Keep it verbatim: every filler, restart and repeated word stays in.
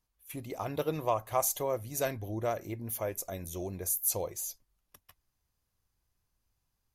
Für die anderen war Kastor wie sein Bruder ebenfalls ein Sohn des Zeus.